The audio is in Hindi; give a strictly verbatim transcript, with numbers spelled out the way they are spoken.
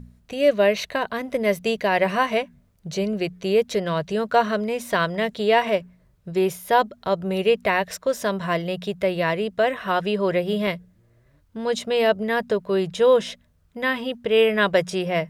वित्तीय वर्ष का अंत नज़दीक आ रहा है, जिन वित्तीय चुनौतियों का हमने सामना किया है, वे सब अब मेरे टैक्स को संभालने की तैयारी पर हावी हो रही हैं। मुझ में अब न तो कोई जोश न ही प्रेरणा बची है।